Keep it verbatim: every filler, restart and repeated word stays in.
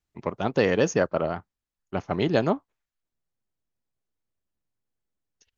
Importante herencia para la familia, ¿no?